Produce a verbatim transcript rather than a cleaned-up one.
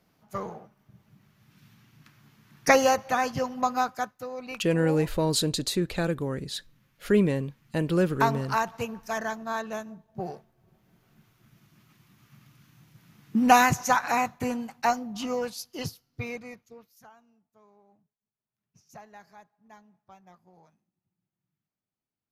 generally falls into two categories, freemen and liverymen. Ang ating karangalan po, nasa atin ang Diyos Espiritu Santo sa lahat ng panahon.